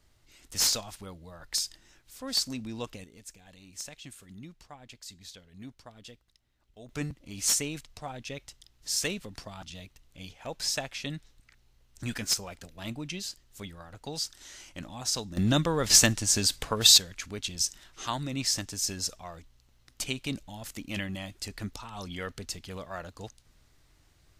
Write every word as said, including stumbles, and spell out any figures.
this software works. Firstly, we look at it's got a section for new projects. You can start a new project, open a saved project, save a project, a help section. You can select the languages for your articles, and also the number of sentences per search, which is how many sentences are taken off the internet to compile your particular article.